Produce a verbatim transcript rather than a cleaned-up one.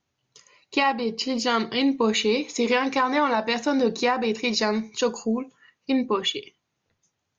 Kyabje Tridjam Rinpoché s'est réincarné en la personne de Kyabje Tridjam Chokrul Rinpoché.